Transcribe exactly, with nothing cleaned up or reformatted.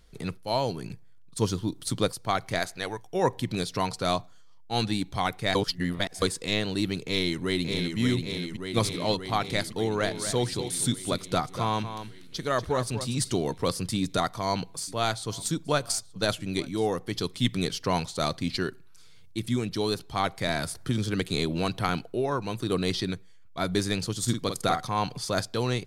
in following the Social Suplex Podcast Network or Keeping a Strong Style on the podcast voice and leaving a rating and review. You can also get all the podcasts over at social suplex dot com. Check out our Pro Wrestling Tees store, pro wrestling tees dot com slash social suplex. That's where you can get your official Keeping It Strong Style t-shirt. If you enjoy this podcast, please consider making a one-time or monthly donation by visiting social suplex dot com slash donate